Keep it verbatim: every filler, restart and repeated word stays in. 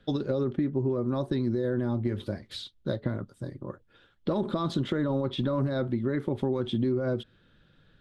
the other people who have nothing there now give thanks, that kind of a thing. Or don't concentrate on what you don't have. Be grateful for what you do have.